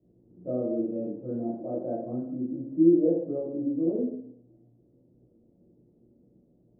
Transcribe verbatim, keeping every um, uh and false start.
So we're going to turn that light back on so you can see this real easily.